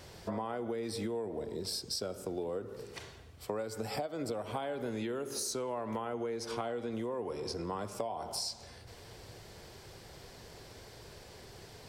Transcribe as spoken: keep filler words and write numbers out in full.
My ways your ways, saith the Lord. For as the heavens are higher than the earth, so are my ways higher than your ways, and my thoughts